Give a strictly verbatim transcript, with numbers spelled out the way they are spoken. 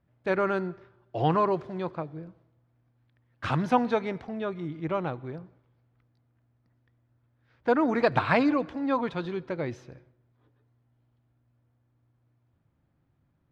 때로는 언어로 폭력하고요. 감성적인 폭력이 일어나고요. 때로는 우리가 나이로 폭력을 저지를 때가 있어요.